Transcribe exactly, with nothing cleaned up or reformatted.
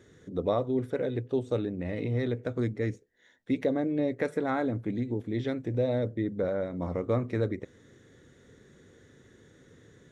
لبعض، والفرقة اللي بتوصل للنهائي هي اللي بتاخد الجايزة. في كمان كأس العالم في ليج اوف ليجند، ده بيبقى مهرجان كده